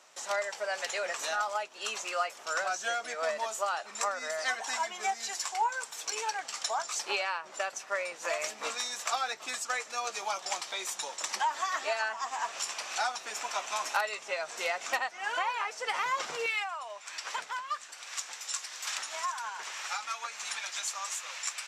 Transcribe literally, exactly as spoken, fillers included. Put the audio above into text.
It's harder for them to do it. It's yeah. not like easy like for us to do it. It's a lot harder. I mean, that's just horrible. three hundred bucks. Yeah, that's crazy. In Belize, all the kids right now, they want to go on Facebook. Yeah. I have a Facebook account. I do too. Yeah. Hey, I should add you. Yeah. I have my email address also.